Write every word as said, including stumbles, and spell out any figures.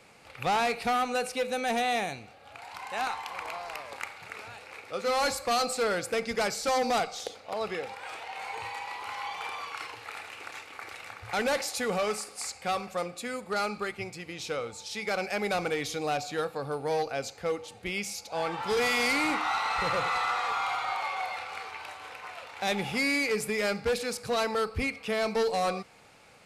Viacom, let's give them a hand. Yeah. Those are our sponsors. Thank you guys so much, all of you. Our next two hosts come from two groundbreaking T V shows. She got an Emmy nomination last year for her role as Coach Beast on Glee. And he is the ambitious climber Pete Campbell on